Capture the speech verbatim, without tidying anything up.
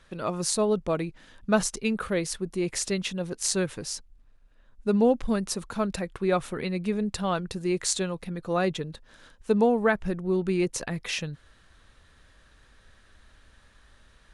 of a solid body must increase with the extension of its surface. The more points of contact we offer in a given time to the external chemical agent, the more rapid will be its action.